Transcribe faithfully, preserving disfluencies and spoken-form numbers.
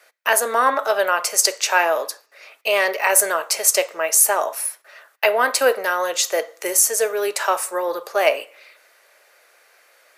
As a mom of an autistic child, and as an autistic myself, I want to acknowledge that this is a really tough role to play.